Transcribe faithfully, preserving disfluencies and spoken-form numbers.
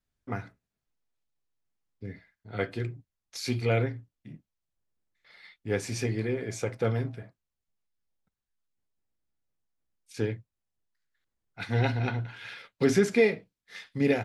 Ma, sí, aquí, sí, claro, y, y así seguiré, exactamente. Sí. Pues es que, mira,